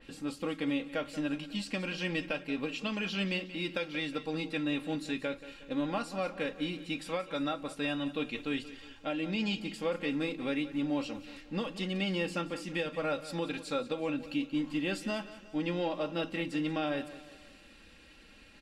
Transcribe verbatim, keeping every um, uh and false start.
с настройками как в синергетическом режиме, так и в ручном режиме. И также есть дополнительные функции, как эм эм а-сварка и тик-сварка на постоянном токе. То есть алюминий тик-сваркой мы варить не можем. Но, тем не менее, сам по себе аппарат смотрится довольно-таки интересно. У него одна треть занимает